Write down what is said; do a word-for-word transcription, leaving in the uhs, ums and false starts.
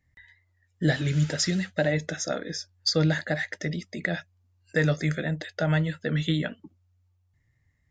Las limitaciones para estas aves son las características de los diferentes tamaños de mejillón.